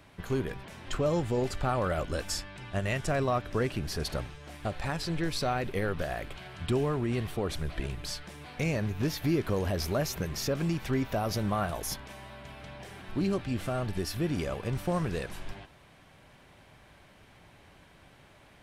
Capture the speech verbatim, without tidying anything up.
Included twelve volt power outlets, an anti-lock braking system, a passenger side airbag, door reinforcement beams, and this vehicle has less than seventy-three thousand miles. We hope you found this video informative.